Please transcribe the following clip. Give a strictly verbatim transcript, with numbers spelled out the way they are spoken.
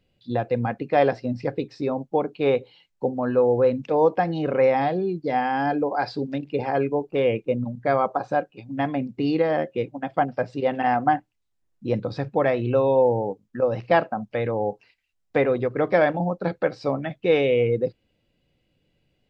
la temática de la ciencia ficción porque como lo ven todo tan irreal, ya lo asumen que es algo que, que nunca va a pasar, que es una mentira, que es una fantasía nada más. Y entonces por ahí lo, lo descartan, pero, pero yo creo que vemos otras personas que